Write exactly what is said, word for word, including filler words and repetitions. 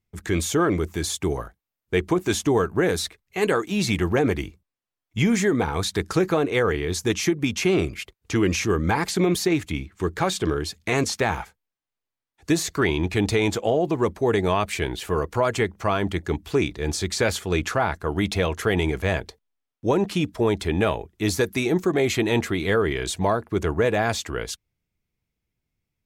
of concern with this store. They put the store at risk and are easy to remedy. Use your mouse to click on areas that should be changed to ensure maximum safety for customers and staff. This screen contains all the reporting options for a Project Prime to complete and successfully track a retail training event. One key point to note is that the information entry areas marked with a red asterisk